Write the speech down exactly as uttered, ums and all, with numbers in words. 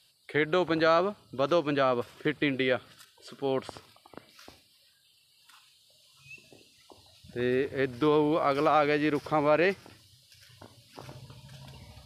खेडो पंजाब वधो Punjab fit India sports. तो इदों अगला आ गया जी रुखों बारे।